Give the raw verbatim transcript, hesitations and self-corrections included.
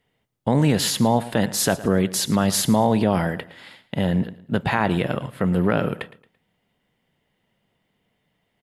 Only a small fence separates my small yard and the patio from the road.